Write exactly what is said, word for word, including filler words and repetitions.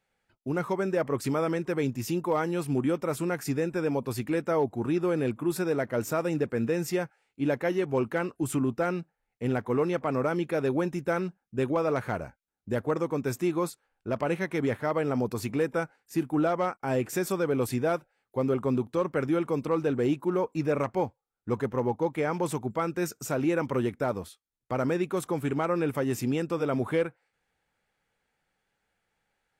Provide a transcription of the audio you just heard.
Una joven de aproximadamente veinticinco años murió tras un accidente de motocicleta ocurrido en el cruce de la calzada Independencia y la calle Volcán Usulután, en la colonia panorámica de Huentitán, de Guadalajara. De acuerdo con testigos, la pareja que viajaba en la motocicleta circulaba a exceso de velocidad cuando el conductor perdió el control del vehículo y derrapó, lo que provocó que ambos ocupantes salieran proyectados. Paramédicos confirmaron el fallecimiento de la mujer,